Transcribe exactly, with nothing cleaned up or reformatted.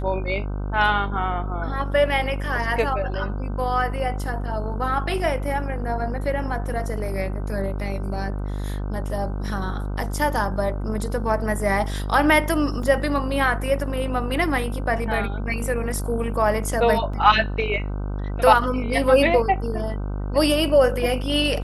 वो में। हाँ हाँ हाँ। वहां पे मैंने खाया उसके था और पहले। काफी बहुत ही अच्छा था वो। वहां पे ही गए थे हम वृंदावन में, फिर हम मथुरा चले गए थे थोड़े टाइम बाद। मतलब हाँ अच्छा था, बट मुझे तो बहुत मजे आए। और मैं तो जब भी मम्मी आती है तो मेरी मम्मी ना वहीं की पली बड़ी हाँ, वहीं से, उन्होंने स्कूल कॉलेज सब तो वहीं से किया। आती है तो तो हम आती है मम्मी वही हमें। बोलती है, वो यही बोलती है कि